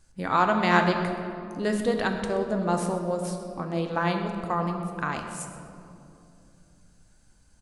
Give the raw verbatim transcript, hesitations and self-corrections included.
The automatic lifted until the muzzle was on a line with Carling's eyes.